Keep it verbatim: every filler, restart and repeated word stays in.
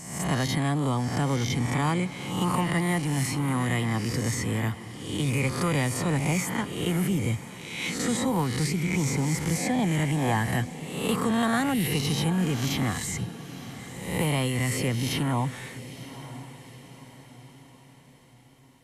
Stava cenando a un tavolo centrale in compagnia di una signora in abito da sera. Il direttore alzò la testa e lo vide. Sul suo volto si dipinse un'espressione meravigliata e con una mano gli fece cenno di avvicinarsi. Pereira si avvicinò